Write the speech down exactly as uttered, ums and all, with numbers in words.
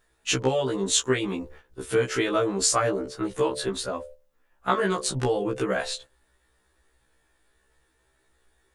Bawling and screaming, the fir tree alone was silent, and he thought to himself, "Am I not to bawl with the rest?"